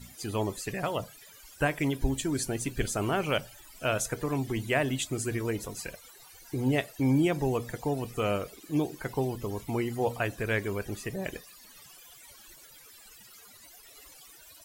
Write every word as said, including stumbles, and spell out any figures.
сезонов сериала так и не получилось найти персонажа, э, с которым бы я лично зарелейтился. У меня не было какого-то, ну, какого-то вот моего альтер-эго в этом сериале.